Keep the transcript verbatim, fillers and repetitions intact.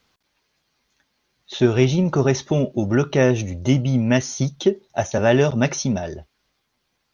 Ce régime correspond au blocage du débit massique à sa valeur maximale.